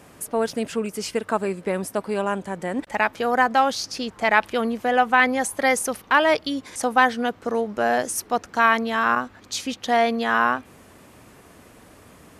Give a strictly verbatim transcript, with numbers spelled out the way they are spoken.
Społecznej przy ulicy Świerkowej w Białymstoku Jolanta Den. Terapią radości, terapią niwelowania stresów, ale i, co ważne, próby, spotkania, ćwiczenia.